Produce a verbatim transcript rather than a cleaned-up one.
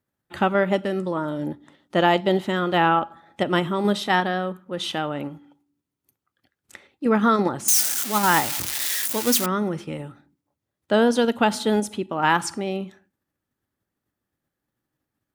cover had been blown, that I'd been found out, that my homeless shadow was showing. You were homeless. Why? What was wrong with you? Those are the questions people ask me.